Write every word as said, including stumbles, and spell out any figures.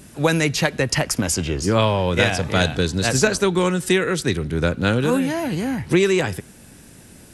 when they check their text messages. Oh, that's yeah, a bad yeah. business. That's Does that still go on in theatres? They don't do that now, do oh, they? Oh, yeah, yeah. Really? I think...